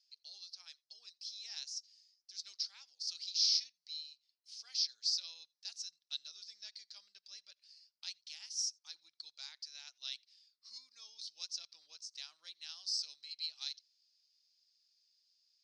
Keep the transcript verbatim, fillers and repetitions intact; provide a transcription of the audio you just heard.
all the time. Oh, and P S, there's no travel, so he should be fresher. So that's a, another thing that could come into play. But I guess I would go back to that, like, who knows what's up and what's down right now, so maybe I